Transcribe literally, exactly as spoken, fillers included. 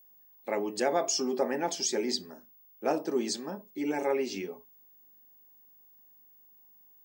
Rebutjava absolutament el socialisme, l'altruisme i la religió.